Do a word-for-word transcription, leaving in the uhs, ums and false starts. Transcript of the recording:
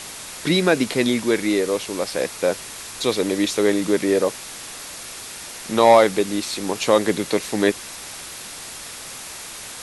prima di Kenny il Guerriero sulla sette. Non so se hai mai visto Kenny il Guerriero. No, è bellissimo, c'ho anche tutto il fumetto.